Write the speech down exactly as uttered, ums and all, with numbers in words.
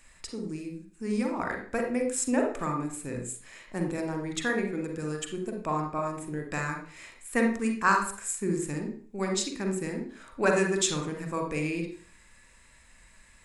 to leave the yard, but makes no promises, and then on returning from the village with the bonbons in her bag, simply asks Susan, when she comes in, whether the children have obeyed